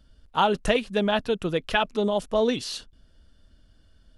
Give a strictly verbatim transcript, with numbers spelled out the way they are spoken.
I'll take the matter to the captain of police.